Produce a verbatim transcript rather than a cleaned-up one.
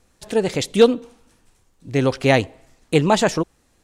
de gestión de los que hay, el más absoluto.